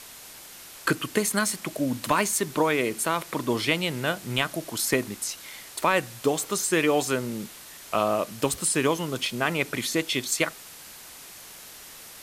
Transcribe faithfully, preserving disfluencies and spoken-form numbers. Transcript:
като те снасят около двайсет броя яйца в продължение на няколко седмици. Това е доста сериозен, а, доста сериозно начинание, при все, че всяко